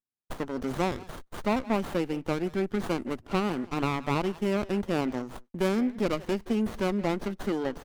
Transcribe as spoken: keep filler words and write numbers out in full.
Design. Start by saving thirty-three percent with Prime on our body care and candles. Then get a fifteen stem bunch of tulips